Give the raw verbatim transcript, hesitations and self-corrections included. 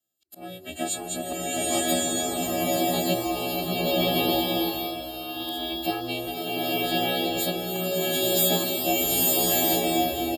Mikä se on se?